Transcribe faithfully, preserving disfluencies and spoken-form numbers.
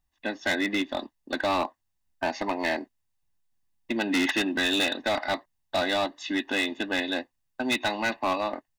การศึกษาที่ดีก่อนแล้วก็หาสมัครงานที่มันดีขึ้นไปเรื่อยๆแล้วก็อัพต่อยอดชีวิตตัวเองขึ้นไปเรื่อยถ้ามีตังค์มากพอก็